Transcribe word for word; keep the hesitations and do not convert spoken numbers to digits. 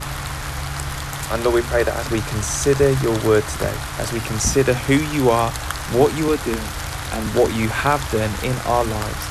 And Lord, we pray that as we consider your word today, as we consider who you are, what you are doing, and what you have done in our lives,